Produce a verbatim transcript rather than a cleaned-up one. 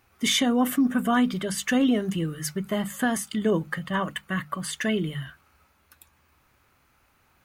The show often provided Australian viewers with their first look at outback Australia.